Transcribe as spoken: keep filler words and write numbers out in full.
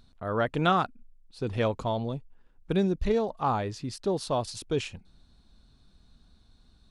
"I reckon not," said Hale calmly, but in the pale eyes he still saw suspicion.